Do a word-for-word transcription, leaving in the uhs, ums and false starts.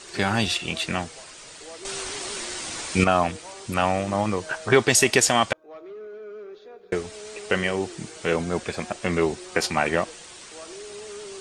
Ai, gente, não. Não, não, não, não. Porque eu pensei que ia ser uma. Pra mim, é o, é o meu, person... é o meu personagem, ó.